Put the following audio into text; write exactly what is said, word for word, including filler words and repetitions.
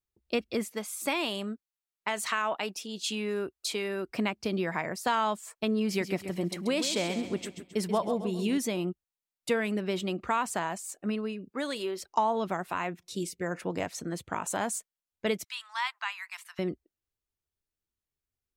it is the same as how I teach you to connect into your higher self and use your, use gift, your gift of intuition, intuition which, which is, is what, what we'll be we'll using during the visioning process. I mean, we really use all of our five key spiritual gifts in this process, but it's being led by your gift of in-